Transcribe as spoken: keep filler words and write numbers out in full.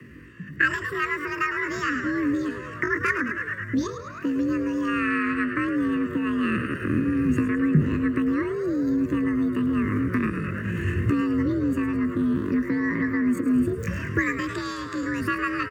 Alexia, la Soledad, buenos días. Buenos días. ¿Cómo estamos? Bien, terminando ya campaña, nos queda ya, cerramos el día de campaña hoy y nos quedan dos días ya para, para el domingo y saber lo que, lo que, lo que los vecinos deciden. Bueno, antes que, que comenzar a dar las